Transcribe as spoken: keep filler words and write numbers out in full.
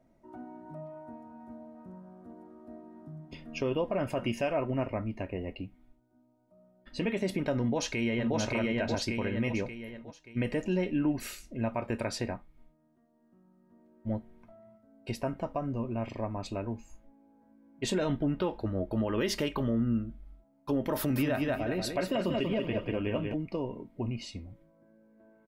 Sobre todo para enfatizar alguna ramita que hay aquí. Siempre que estáis pintando un bosque y hay algunas bosque, ramitas así por el medio, metedle luz en la parte trasera. Como que están tapando las ramas la luz. Eso le da un punto, como, como lo veis, que hay como un como profundidad, ¿vale? Parece una tontería, pero, pero le da un punto buenísimo.